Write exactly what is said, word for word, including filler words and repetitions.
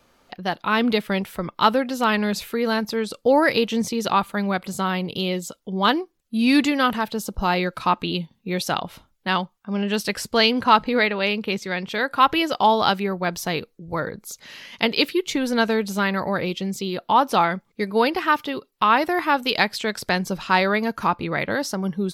that I'm different from other designers, freelancers, or agencies offering web design is one, you do not have to supply your copy yourself. Now, I'm going to just explain copy right away in case you're unsure. Copy is all of your website words. And if you choose another designer or agency, odds are you're going to have to either have the extra expense of hiring a copywriter, someone who's